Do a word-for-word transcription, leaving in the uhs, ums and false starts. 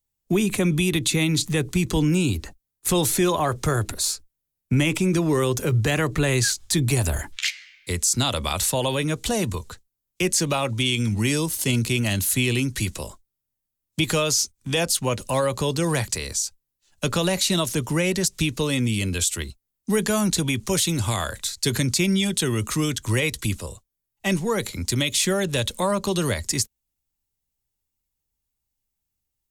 We can be the change that people need, fulfill our purpose, making the world a better place together. It's not about following a playbook. It's about being real thinking and feeling people. Because that's what Oracle Direct is. A collection of the greatest people in the industry. We're going to be pushing hard to continue to recruit great people and working to make sure that Oracle Direct is